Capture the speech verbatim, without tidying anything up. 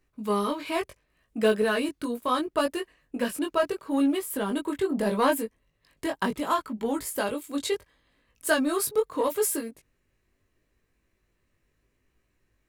واو ہیتھ گگرایہ طوفان پتہٕ گژھنہٕ پتہٕ کھوٗل مےٚ سرٛانہٕ کٹھیُک دروازٕ تہٕ اتہِ اکھ بوٚڑ سرپھ وٕچھتھ ژمیوس بہٕ خوفہٕ سۭتۍ۔